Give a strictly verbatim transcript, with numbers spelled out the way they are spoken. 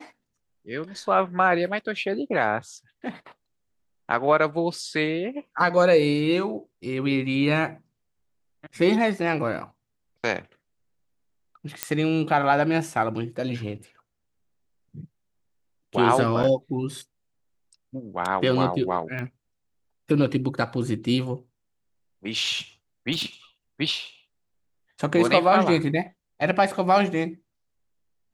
Eu não sou Ave Maria, mas tô cheio de graça. Agora você. Agora eu, eu iria. Sem resenha agora, ó. É, Acho que seria um cara lá da minha sala, muito inteligente. Que uau, usa mano. óculos, Uau, tem o uau, note... uau. é, tem o notebook tá positivo. Vixe, vixe, vixe. Só que eu Vou nem escovar os falar. dentes, né? Era pra escovar os dentes.